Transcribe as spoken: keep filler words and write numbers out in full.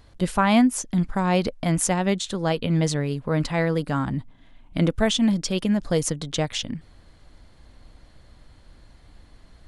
Defiance and pride and savage delight in misery were entirely gone, and depression had taken the place of dejection.